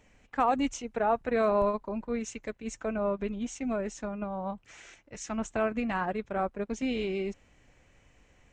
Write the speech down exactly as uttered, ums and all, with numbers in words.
codici proprio con cui si capiscono benissimo e sono, e sono straordinari proprio, così